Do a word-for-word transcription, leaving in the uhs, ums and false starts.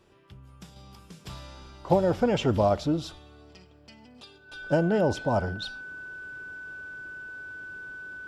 corner finisher boxes, and nail spotters.